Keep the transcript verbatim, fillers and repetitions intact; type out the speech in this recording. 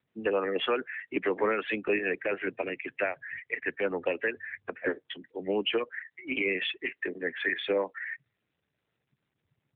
de la Renosol y proponer cinco días de cárcel para el que está este, esperando un cartel, me parece un poco mucho y es este un exceso